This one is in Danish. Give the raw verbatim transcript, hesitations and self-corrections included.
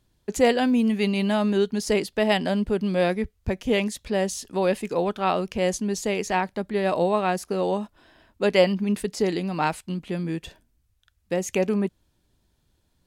Fortæller mine veninder om mødet med sagsbehandleren på den mørke parkeringsplads, hvor jeg fik overdraget kassen med sagsakter, bliver jeg overrasket over, hvordan min fortælling om aftenen bliver mødt. Hvad skal du med